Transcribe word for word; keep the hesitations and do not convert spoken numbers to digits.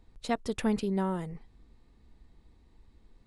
Chapter twenty-nine.